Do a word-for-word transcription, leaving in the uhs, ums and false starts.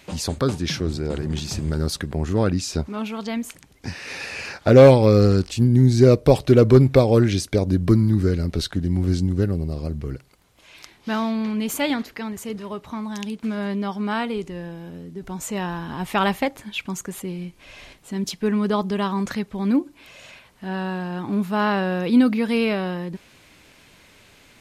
Il s'en passe des choses à la M J C de Manosque. Bonjour Alice. Bonjour James. Alors, euh, tu nous apportes la bonne parole, j'espère des bonnes nouvelles, hein, parce que les mauvaises nouvelles, on en a ras-le-bol. Ben, on essaye, en tout cas, on essaye de reprendre un rythme normal et de, de penser à, à faire la fête. Je pense que c'est, c'est un petit peu le mot d'ordre de la rentrée pour nous. Euh, on va euh, inaugurer... Euh,